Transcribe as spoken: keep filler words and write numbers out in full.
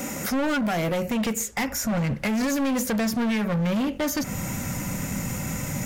floored by it. I think it's excellent. And it doesn't mean it's the best movie ever made necessarily.